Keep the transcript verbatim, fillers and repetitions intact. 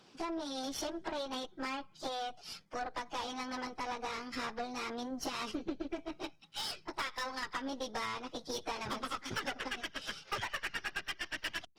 kami, syempre, night market, puro pagkain lang naman talaga ang habol namin dyan. Patakaw nga kami, diba? Nakikita naman sa